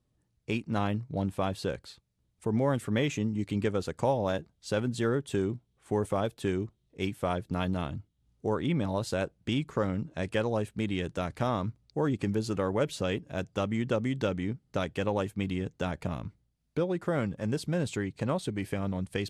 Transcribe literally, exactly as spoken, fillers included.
eight nine one five six. For more information, you can give us a call at seven zero two, four five two, eight five nine nine or email us at b crone at get a life media dot com, or you can visit our website at w w w dot get a life media dot com. Billy Crone and this ministry can also be found on Facebook.